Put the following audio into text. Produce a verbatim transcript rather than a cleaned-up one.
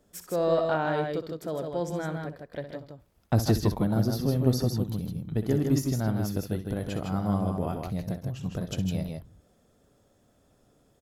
aj toto celé poznám, tak preto. A ste spokojná so svojím rozhodnutím? Vedeli by ste nám vysvetliť, prečo áno, alebo ak nie, tak možno prečo nie?